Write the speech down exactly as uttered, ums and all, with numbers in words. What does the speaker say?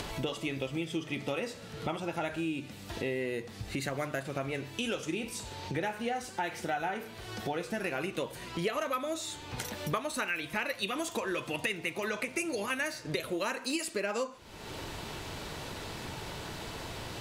doscientos mil suscriptores. Vamos a dejar aquí, eh, si se aguanta esto también, y los grids. Gracias a Extra Life por este regalito. Y ahora vamos, vamos a analizar y vamos con lo potente, con lo que tengo ganas de jugar y esperado